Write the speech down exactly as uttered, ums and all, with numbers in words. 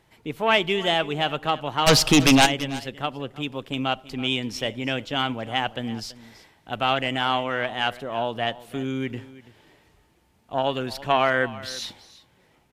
Before I do that, we have a couple housekeeping items. A couple of people came up to me and said, you know, John, what happens about an hour after all that food, all those carbs,